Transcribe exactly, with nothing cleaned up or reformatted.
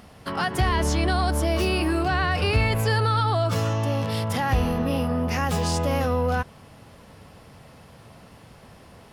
私のセリフはいつもタイミング外して終わ